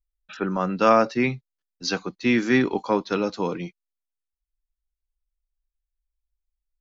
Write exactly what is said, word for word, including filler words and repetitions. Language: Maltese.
fil-mandati eżekuttivi u kawtelatorji.